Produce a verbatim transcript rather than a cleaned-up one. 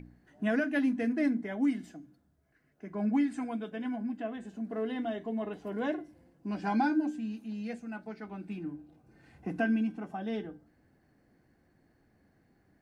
Ni hablar que al intendente, a Wilson, que con Wilson cuando tenemos muchas veces un problema de cómo resolver, nos llamamos y, y es un apoyo continuo. Está el ministro Falero.